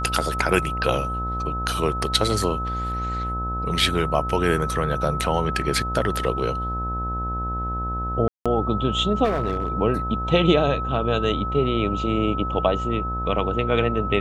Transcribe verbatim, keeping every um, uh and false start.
각각 다르니까 그, 그걸 또 찾아서 음식을 맛보게 되는 그런 약간 경험이 되게 색다르더라고요. 어, 그좀 신선하네요. 뭘 이태리 가면은 이태리 음식이 더 맛있을 거라고 생각을 했는데